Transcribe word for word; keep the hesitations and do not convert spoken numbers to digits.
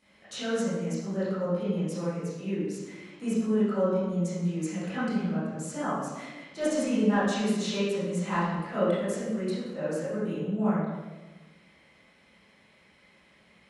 chosen his political opinions or his views. These political opinions and views had come to him of themselves, just as he did not choose the shapes of his hat and coat, but simply took those that were being worn.